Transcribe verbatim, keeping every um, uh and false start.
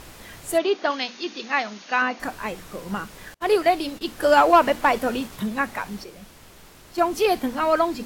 所以你当然一定要用加较爱喝嘛。啊，你有咧啉一哥啊，我要拜托你糖啊含一下。像这个糖啊，我拢是